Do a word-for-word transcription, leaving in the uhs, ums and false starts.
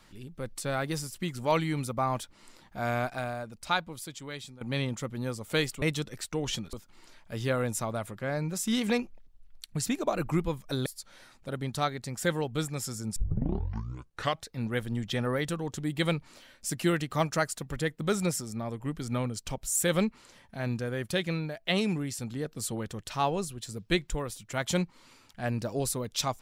But uh, I guess it speaks volumes about uh, uh, the type of situation that many entrepreneurs are faced with, major extortionists uh, here in South Africa. And this evening, we speak about a group of elites that have been targeting several businesses in cut in revenue generated or to be given security contracts to protect the businesses. Now, the group is known as Top Seven, and uh, they've taken aim recently at the Soweto Towers, which is a big tourist attraction, and uh, also at Chuff